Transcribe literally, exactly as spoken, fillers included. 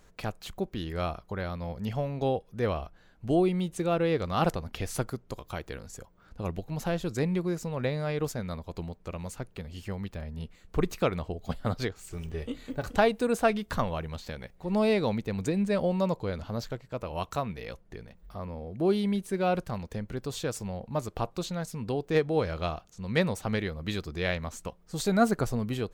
キャッチコピーがこれあの日本語ではボーイミーツガール映画の新たな傑作とか書いてるんですよ。だから僕も最初全力でその恋愛路線なのかと思ったら、まあ、さっきの批評みたいにポリティカルな方向に話が進んでなんかタイトル詐欺感はありましたよね。この映画を見ても全然女の子への話しかけ方が分かんねえよっていうね。あのボーイミーツガールタンのテンプレとしてはそのまずパッとしないその童貞坊やがその目の覚めるような美女と出会いますと。そしてなぜかその美女